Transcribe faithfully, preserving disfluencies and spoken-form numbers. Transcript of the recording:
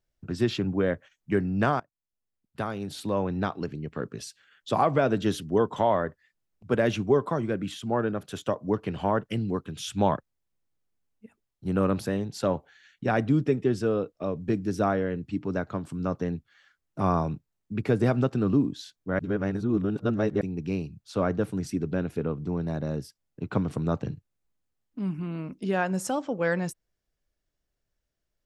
position where you're not dying slow and not living your purpose. So I'd rather just work hard. But as you work hard, you got to be smart enough to start working hard and working smart. Yeah. You know what I'm saying? So yeah, I do think there's a, a big desire in people that come from nothing, um, because they have nothing to lose, right? Nothing to gain. So I definitely see the benefit of doing that as coming from nothing. Mm-hmm. Yeah. And the self-awareness